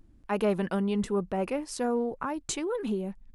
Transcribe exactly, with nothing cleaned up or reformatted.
I gave an onion to a beggar, so I too am here.